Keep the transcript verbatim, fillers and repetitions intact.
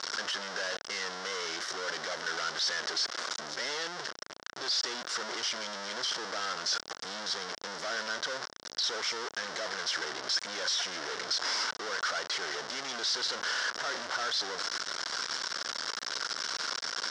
mentioned that in May, Florida Governor Ron DeSantis banned the state from issuing municipal bonds using environmental, social, and governance ratings, E S G ratings, or criteria, deeming the system part and parcel of